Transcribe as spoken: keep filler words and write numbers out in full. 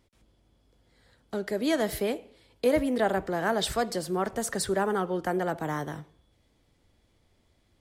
El que havia de fer era vindre a arreplegar les fotges mortes que suraven al voltant de la parada.